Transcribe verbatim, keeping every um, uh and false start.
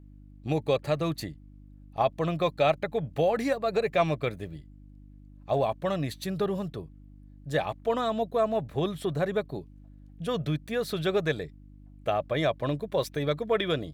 ମୁଁ କଥା ଦଉଚି, ଆପଣଙ୍କ କାର୍‌ଟାକୁ ବଢ଼ିଆ ବାଗରେ କାମ କରିଦେବି, ଆଉ ଆପଣ ନିଶ୍ଚିନ୍ତ ରୁହନ୍ତୁ ଯେ ଆପଣ ଆମକୁ ଆମ ଭୁଲ୍ ସୁଧାରିବାକୁ ଯୋଉ ଦ୍ୱିତୀୟ ସୁଯୋଗ ଦେଲେ, ତା' ପାଇଁ ଆପଣଙ୍କୁ ପସ୍ତେଇବାକୁ ପଡ଼ିବନି ।